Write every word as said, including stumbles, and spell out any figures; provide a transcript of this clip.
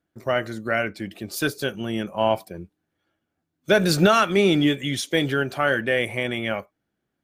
practice gratitude consistently and often. That does not mean you, you spend your entire day handing out